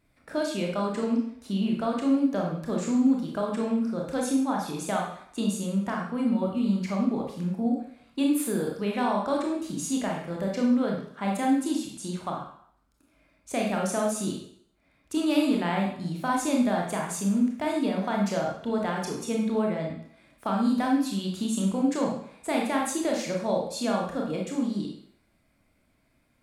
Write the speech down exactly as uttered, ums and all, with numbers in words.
科学高中、体育高中等特殊目的高中和特性化学校进行大规模运营成果评估，因此围绕高中体系改革的争论还将继续激化。下一条消息，今年以来已发现的甲型肝炎患者多达九千多人，防疫当局提醒公众，在假期的时候需要特别注意。